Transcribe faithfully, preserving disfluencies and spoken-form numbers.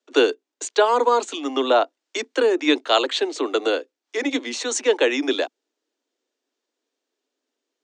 ഇത് സ്റ്റാർ വാർസിൽ നിന്നുള്ള ഇത്രയധികം കളക്ഷൻസ് ഉണ്ടെന്ന് എനിക്ക് വിശ്വസിക്കാൻ കഴിയുന്നില്ല.